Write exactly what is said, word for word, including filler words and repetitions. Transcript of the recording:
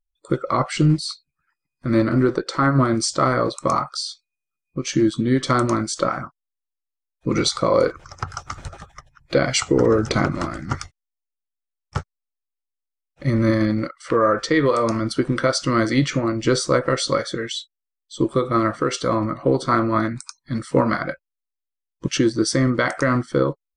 click Options, and then under the Timeline Styles box, we'll choose New Timeline Style. We'll just call it Dashboard Timeline. And then for our table elements, we can customize each one just like our slicers. So we'll click on our first element, Whole Timeline, and format it. We'll choose the same background fill